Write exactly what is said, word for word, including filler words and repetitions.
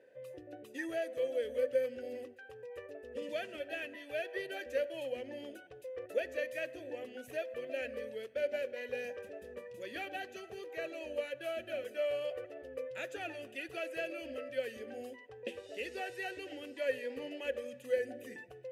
Iwe go we webe mu. Mweno dani we bido chebu wa mu. We cheketu wa mu sepu nani we bebebele. We yoba chuku kelu wa do do do. Acholu kiko zelu mundio yimu. Kiko zelu mundio yimu madu twenty.